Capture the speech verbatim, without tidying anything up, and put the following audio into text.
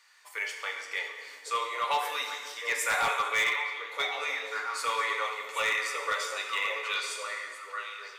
finish playing this game. So, you know, hopefully he gets that out of the way quickly, so, you know, he plays the rest of the game just